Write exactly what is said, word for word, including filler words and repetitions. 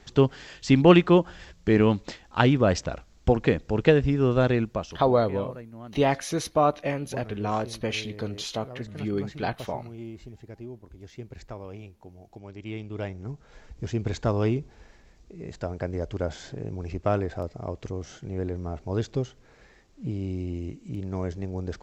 Esto simbólico, pero ahí va a estar. ¿Por qué? ¿Por qué ha decidido dar el paso? However, the access path ends at a large, specially constructed viewing platform. Muy significativo porque yo siempre he estado ahí, como, como diría Indurain, ¿no? Yo siempre he estado ahí, he estado en candidaturas eh, municipales a, a otros niveles más modestos y, y no es ningún desconocido.